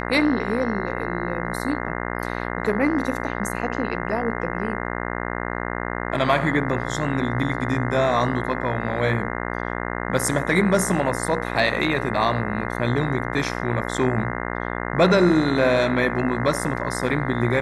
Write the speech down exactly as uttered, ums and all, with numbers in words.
هي هي الموسيقى، وكمان بتفتح مساحات للإبداع والتجريب. انا معاكي جدا، خصوصا ان الجيل الجديد ده عنده طاقة ومواهب، بس محتاجين بس منصات حقيقية تدعمهم وتخليهم يكتشفوا نفسهم، بدل ما يبقوا بس متأثرين باللي جاي